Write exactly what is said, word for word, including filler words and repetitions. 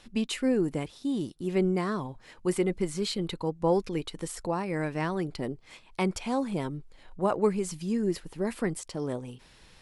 be true that he, even now, was in a position to go boldly to the Squire of Allington and tell him what were his views with reference to Lily.